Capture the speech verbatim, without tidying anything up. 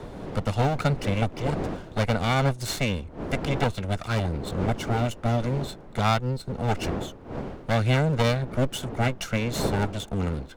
but the whole country looked like an arm of the sea, thickly dotted with islands on which rose buildings, gardens, and orchards, while here and there groups of great trees served as ornament.